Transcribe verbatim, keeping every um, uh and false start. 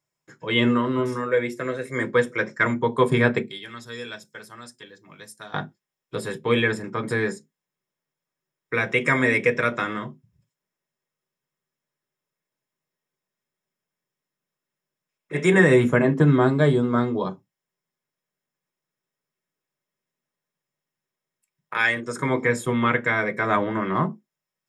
Oye, no, no, no lo he visto, no sé si me puedes platicar un poco. Fíjate que yo no soy de las personas que les molesta los spoilers, entonces platícame de qué trata, ¿no? ¿Qué tiene de diferente un manga y un mangua? Ah, entonces como que es su marca de cada uno, ¿no?